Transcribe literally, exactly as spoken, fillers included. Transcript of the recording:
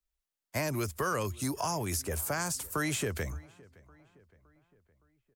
And with Burrow, you always get fast, free shipping.